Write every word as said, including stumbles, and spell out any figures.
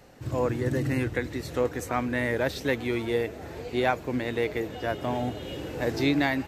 और ये देखें यूटिलिटी स्टोर के सामने रश लगी हुई है। ये आपको मैं लेके जाता हूँ जी नाइन